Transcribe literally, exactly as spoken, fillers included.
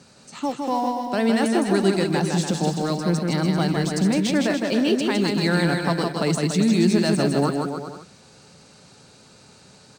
It's helpful, but I mean, that's a really good message to both realtors and lenders to make sure that any time that you're in a public place that you use it as a work